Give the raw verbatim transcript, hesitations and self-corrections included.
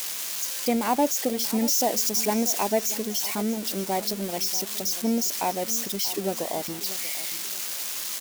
Dem Arbeitsgericht Münster ist das Landesarbeitsgericht Hamm und im weiteren Rechtsweg das Bundesarbeitsgericht übergeordnet.